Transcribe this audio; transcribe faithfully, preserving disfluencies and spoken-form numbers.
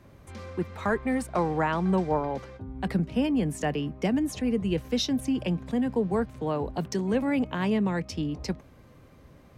with partners around the world. A companion study demonstrated the efficiency and clinical workflow of delivering I M R T to